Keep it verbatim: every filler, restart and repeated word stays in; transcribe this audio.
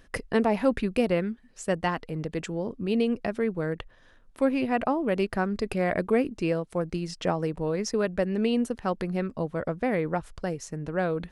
and I hope you get him," said that individual, meaning every word, for he had already come to care a great deal for these jolly boys who had been the means of helping him over a very rough place in the road.